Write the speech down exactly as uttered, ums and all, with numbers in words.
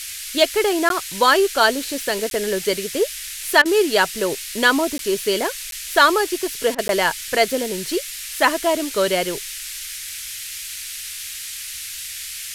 ఎక్కడైనా వాయు కాలుష్య సంఘటనలు జరిగితే సమీర్ యాప్లో నమోదు చేసేలా సామాజిక స్పృహ గల ప్రజల నుంచి సహకారం కోరారు.